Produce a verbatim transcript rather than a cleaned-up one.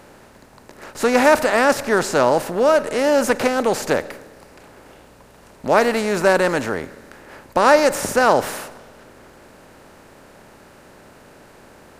So you have to ask yourself, what is a candlestick? Why did he use that imagery? By itself,